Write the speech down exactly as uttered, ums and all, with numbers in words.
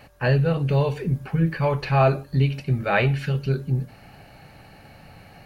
Alberndorf im Pulkautal liegt im Weinviertel in